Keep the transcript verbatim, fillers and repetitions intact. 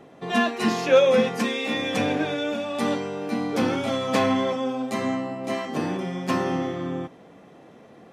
Have to show it to you. Ooh, ooh.